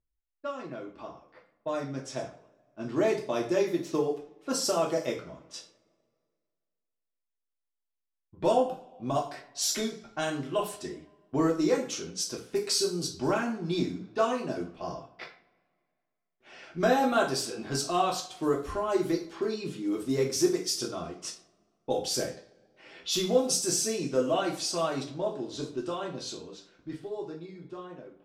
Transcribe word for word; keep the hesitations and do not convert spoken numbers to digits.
Dino Park by Mattel and read by David Thorpe for Saga Egmont. Bob, Muck, Scoop and Lofty were at the entrance to Fixham's brand new Dino Park. Mayor Madison has asked for a private preview of the exhibits tonight, Bob said. She wants to see the life-sized models of the dinosaurs before the new Dino Park.